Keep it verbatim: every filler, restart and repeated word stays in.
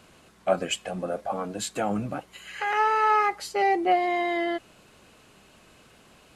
Others stumbled upon the stone by accident.